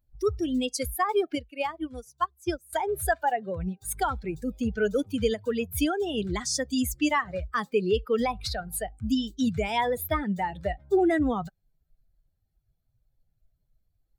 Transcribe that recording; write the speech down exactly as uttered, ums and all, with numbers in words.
Tutto il necessario per creare uno spazio senza paragoni. Scopri tutti i prodotti della collezione e lasciati ispirare. Atelier Collections di Ideal Standard. Una nuova